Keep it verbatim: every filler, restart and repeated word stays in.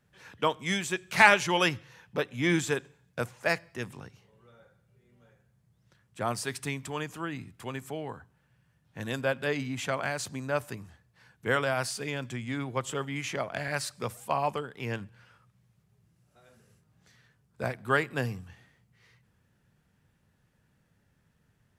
Don't use it casually, but use it effectively. John sixteen, twenty-three, twenty-four. And in that day ye shall ask me nothing. Verily I say unto you, whatsoever ye shall ask the Father in that great name,